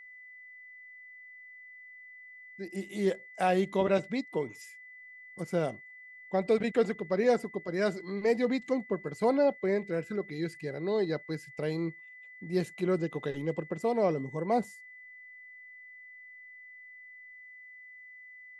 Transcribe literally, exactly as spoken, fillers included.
Y, y ahí cobras bitcoins. O sea, ¿cuántos bitcoins ocuparías? Ocuparías medio bitcoin por persona, pueden traerse lo que ellos quieran, ¿no? Y ya pues se traen diez kilos de cocaína por persona o a lo mejor más.